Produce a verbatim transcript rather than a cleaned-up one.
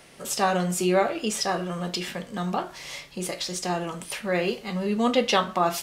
start on zero. He started on a different number. He's actually started on three, and we want to jump by